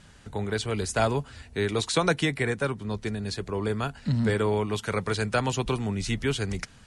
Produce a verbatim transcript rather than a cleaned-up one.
Congreso del Estado. Eh, los que son de aquí de Querétaro pues no tienen ese problema, uh-huh. pero los que representamos otros municipios, en mi